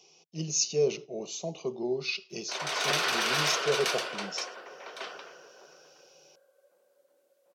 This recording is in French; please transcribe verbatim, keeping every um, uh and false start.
Il siège au centre-gauche et soutient le ministère opportuniste.